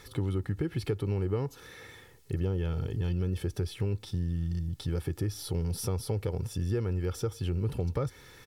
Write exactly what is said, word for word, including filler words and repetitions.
ce que vous occupez, puisqu'à Thonon-les-Bains, eh bien, il y a, y a une manifestation qui, qui va fêter son cinq cent quarante-sixième anniversaire, si je ne me trompe pas.